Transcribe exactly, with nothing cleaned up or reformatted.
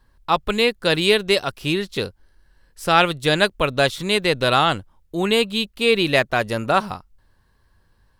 अपने करियर दे अखीर च सार्वजनक प्रदर्शनें दे दुरान उ'नें गी घेरी लैता जंदा हा।